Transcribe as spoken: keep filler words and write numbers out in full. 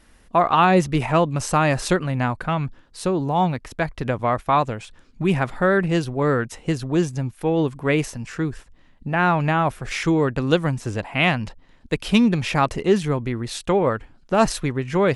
Our eyes beheld Messiah certainly now come, so long expected of our fathers. We have heard his words, his wisdom full of grace and truth. Now, now, for sure, deliverance is at hand. The kingdom shall to Israel be restored. Thus we rejoice